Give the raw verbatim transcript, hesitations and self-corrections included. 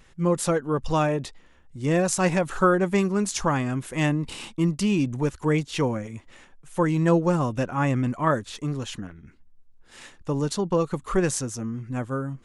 Mozart replied, "Yes, I have heard of England's triumph, and indeed with great joy, for you know well that I am an arch Englishman." The little book of criticism never